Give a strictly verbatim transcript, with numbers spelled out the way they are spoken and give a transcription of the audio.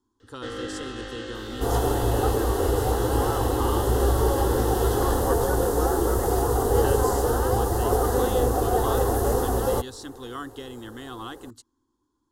Because they say that they don't need That's what they claim, but a lot of people simply aren't getting their mail, and I can